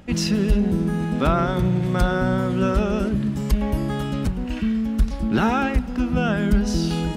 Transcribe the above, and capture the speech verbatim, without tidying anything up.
By my blood, like a virus.